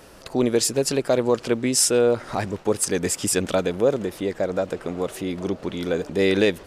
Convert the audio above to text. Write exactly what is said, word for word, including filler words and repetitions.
Cu universitățile care vor trebui să aibă porțile deschise într-adevăr de fiecare dată când vor fi grupurile de elevi